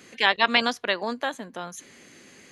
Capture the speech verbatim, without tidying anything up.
Que haga menos preguntas, entonces.